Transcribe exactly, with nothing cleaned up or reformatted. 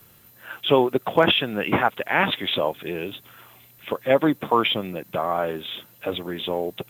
So the question that you have to ask yourself is, for every person that dies as a result